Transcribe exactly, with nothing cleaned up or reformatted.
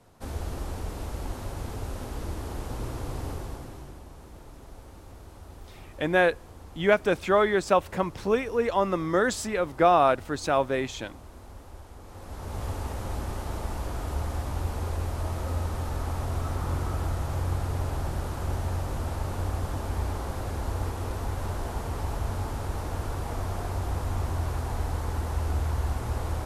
And that you have to throw yourself completely on the mercy of God for salvation.